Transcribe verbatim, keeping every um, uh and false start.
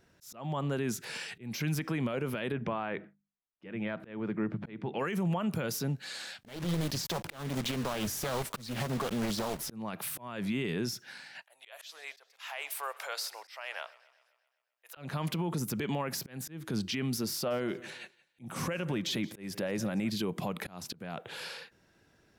Someone that is intrinsically motivated by getting out there with a group of people, or even one person. Maybe you need to stop going to the gym by yourself because you haven't gotten results in like five years and you actually need to pay for a personal trainer. It's uncomfortable because it's a bit more expensive because gyms are so incredibly cheap these days, and I need to do a podcast about